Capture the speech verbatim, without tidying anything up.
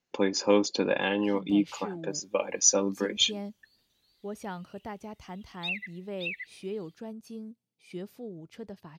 plays host to the annual E-Campus Vita celebration. 我想和大家谈谈一位学有专精、学富五车的法